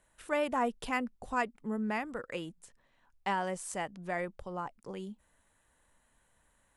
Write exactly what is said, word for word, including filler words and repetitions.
Afraid I can't quite remember it, Alice said very politely.